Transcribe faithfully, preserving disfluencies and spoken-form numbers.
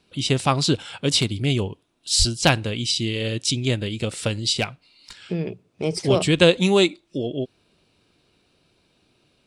一些方式，而且里面有实战的一些经验的一个分享。嗯，没错。我觉得因为我我